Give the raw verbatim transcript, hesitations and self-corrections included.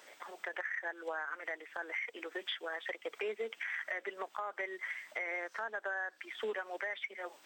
تدخل وعمل لصالح إيلوفيتش وشركة بيزك، بالمقابل طالب بصورة مباشرة